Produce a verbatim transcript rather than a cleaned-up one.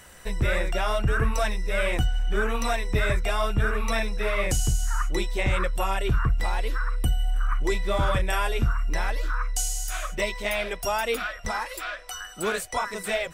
Dance, gon' do the money dance, do the money dance, gon' do the money dance. We came to party, party. We going nolly, nolly. They came to party, party. Where the sparkers at?